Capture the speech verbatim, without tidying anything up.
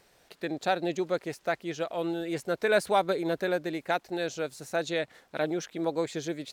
Ten czarny dzióbek jest taki, że on jest na tyle słaby i na tyle delikatny, że w zasadzie raniuszki mogą się żywić